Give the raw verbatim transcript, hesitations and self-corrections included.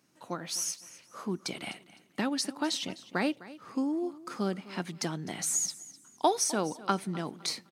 Of course, who did it? That was the question, right? Who could have done this? Also of note,